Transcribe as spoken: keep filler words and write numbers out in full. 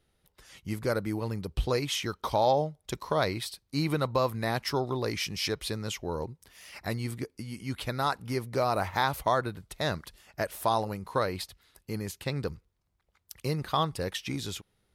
You've got to be willing to place your call to Christ even above natural relationships in this world. And you've you cannot give God a half-hearted attempt at following Christ in his kingdom. In context, Jesus